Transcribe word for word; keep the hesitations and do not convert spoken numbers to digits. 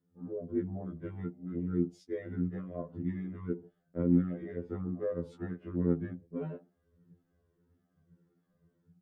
More people want to do it, you know, standards get up to get into it, and uh, yeah, so we've got a scratch of what I did.